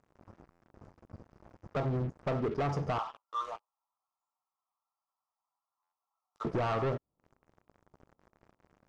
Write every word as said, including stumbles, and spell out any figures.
วันวันหยุดราชการหยุดยาวด้วย